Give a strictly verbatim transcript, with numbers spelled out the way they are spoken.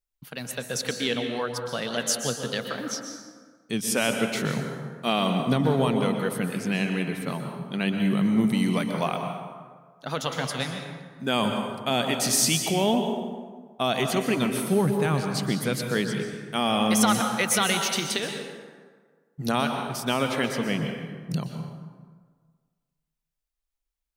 confidence that this could be an awards play. Let's split the difference. It's sad but true. Um, number one, though, Griffin, is an animated film, and I knew a movie you like a lot. Hotel Transylvania? No, uh, it's a sequel. Uh, it's opening on four thousand screens. That's crazy. Um, it's not. It's not H T two. Not. It's not a Transylvania. No.